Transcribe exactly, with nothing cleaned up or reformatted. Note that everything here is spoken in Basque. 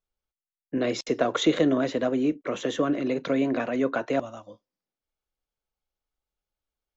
Nahiz eta oxigenoa ez erabili, prozesuan elektroien garraio katea badago.